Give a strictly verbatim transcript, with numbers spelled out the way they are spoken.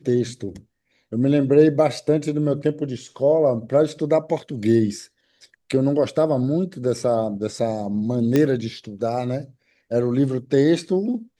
texto. Eu me lembrei bastante do meu tempo de escola para estudar português, que eu não gostava muito dessa, dessa maneira de estudar, né? Era o livro-texto